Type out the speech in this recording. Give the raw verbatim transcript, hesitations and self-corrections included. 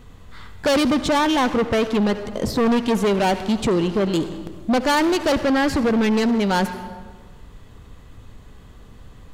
करीब चार लाख रुपए कीमत सोने के जेवरात की चोरी कर ली। मकान में कल्पना सुब्रमण्यम निवास